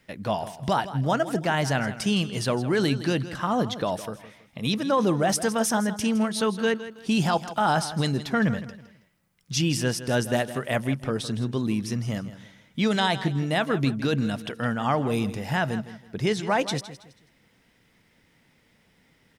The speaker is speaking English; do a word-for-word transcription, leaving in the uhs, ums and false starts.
at golf. But one of the guys on our team is a really good college golfer, and even though the rest of us on the team weren't so good, he helped us win the tournament. Jesus does that for every person who believes in him. You and I could never be good enough to earn our way into heaven, but his righteousness